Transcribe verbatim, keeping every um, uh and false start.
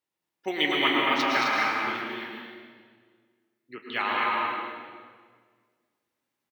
พรุ่งนี้มันวันราชการหยุดยาว